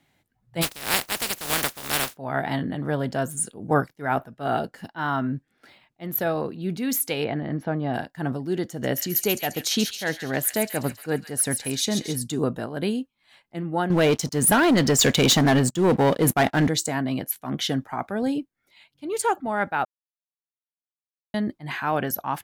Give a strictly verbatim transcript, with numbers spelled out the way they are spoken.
Thank you. I, I think it's a wonderful metaphor and, and really does work throughout the book. Um, and so you do state, and, and Sonia kind of alluded to this, you state that the chief characteristic of a good dissertation is doability. And one way to design a dissertation that is doable is by understanding its function properly. Can you talk more about and how it is often